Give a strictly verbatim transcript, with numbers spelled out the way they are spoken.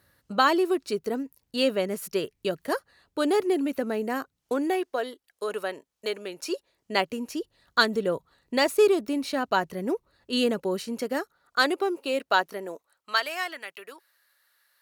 బాలీవుడ్ చిత్రం ఎ వెనస్డే యొక్క పునర్నిర్మితమైన ఉన్నైపోల్ ఒరువన్ నిర్మించి, నటించి, అందులో నసీరుద్దీన్ షా పాత్రను ఈయన పోషించగా, అనుపమ్ ఖేర్ పాత్రను మలయాళ నటుడు